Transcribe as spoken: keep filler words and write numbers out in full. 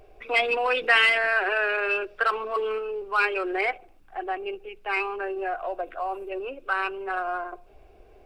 ngày môi đại trầm hôn Violet đã nhìn thấy tăng nơi ô bạch ôm giống ban